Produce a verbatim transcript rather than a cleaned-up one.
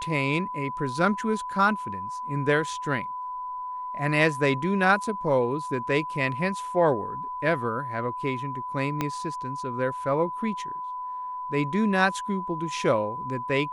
entertain a presumptuous confidence in their strength, and as they do not suppose that they can henceforward ever have occasion to claim the assistance of their fellow creatures, they do not scruple to show that they